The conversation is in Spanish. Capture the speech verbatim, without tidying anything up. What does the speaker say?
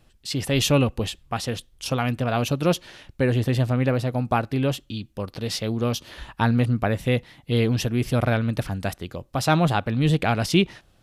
Si estáis solos, pues va a ser solamente para vosotros, pero si estáis en familia vais a compartirlos y por tres euros al mes me parece eh, un servicio realmente fantástico. Pasamos a Apple Music, ahora sí.